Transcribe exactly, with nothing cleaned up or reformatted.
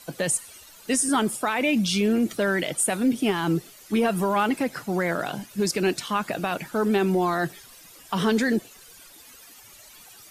this. This is on Friday, June third at seven p.m. We have Veronica Carrera, who's going to talk about her memoir, one hundred